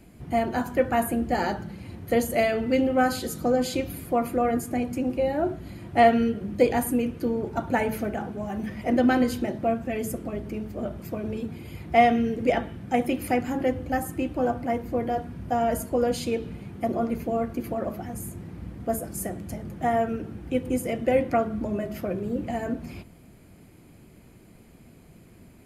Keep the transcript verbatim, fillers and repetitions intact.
And after passing that, there's a Windrush scholarship for Florence Nightingale. Um, they asked me to apply for that one, and the management were very supportive for, for me. Um, we, I think five hundred plus people applied for that uh, scholarship, and only forty-four of us was accepted. Um, it is a very proud moment for me. Um,